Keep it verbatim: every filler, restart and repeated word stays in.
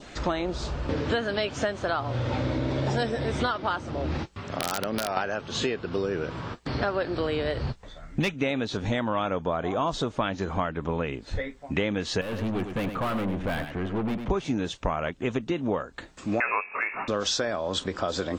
Claims doesn't make sense at all. It's not possible. I don't know. I'd have to see it to believe it. I wouldn't believe it. Nick Damas of Hammer Auto Body also finds it hard to believe. Damas says he would think car manufacturers would be pushing this product if it did work. Their sales because it